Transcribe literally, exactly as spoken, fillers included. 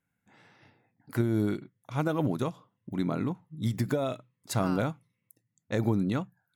그 하나가 뭐죠? 우리말로? 이드가 자아인가요? 아. 에고는요?